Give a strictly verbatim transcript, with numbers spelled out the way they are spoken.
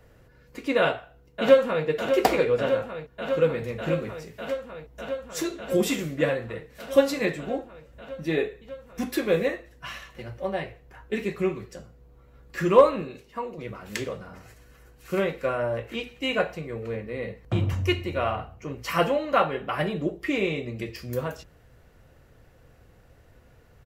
특히나 이런 상황인데 피케티가 여자다. 그러면은 그런 거 있지. 수, 고시 준비하는데 헌신해주고 이제 붙으면은 아 내가 떠나야겠다. 이렇게 그런 거 있잖아. 그런 형국이 많이 일어나. 그러니까 이 띠 같은 경우에는 이 토끼띠가 좀 자존감을 많이 높이는 게 중요하지.